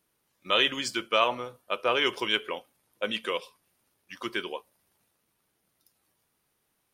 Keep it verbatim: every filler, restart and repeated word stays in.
Marie-Louise de Parme apparaît au premier plan, à mi-corps, du côté droit.